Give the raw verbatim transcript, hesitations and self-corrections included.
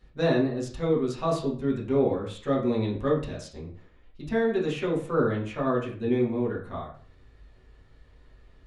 Then, as Toad was hustled through the door, struggling and protesting, he turned to the chauffeur in charge of the new motor car.